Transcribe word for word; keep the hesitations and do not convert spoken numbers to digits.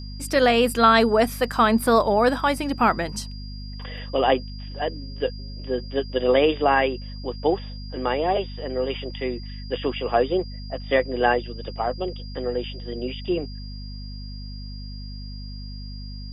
These delays lie with the council or the housing department? Well, I, I the, the, the, the delays lie with both, in my eyes, in relation to the social housing. It certainly lies with the department in relation to the new scheme.